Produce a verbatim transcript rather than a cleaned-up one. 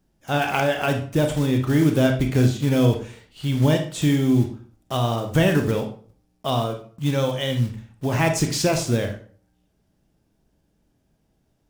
I, I definitely agree with that because, you know, he went to uh, Vanderbilt, uh, you know, and had success there.